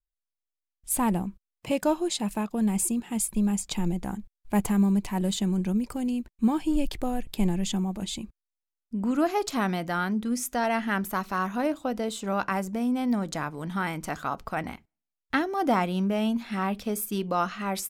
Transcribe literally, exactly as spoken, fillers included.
سلام، پگاه و شفق و نسیم هستیم از چمدان و تمام تلاشمون رو میکنیم ماهی یک بار کنار شما باشیم. گروه چمدان دوست داره همسفرهای خودش رو از بین نوجوانها انتخاب کنه. اما در این بین هر کسی با هر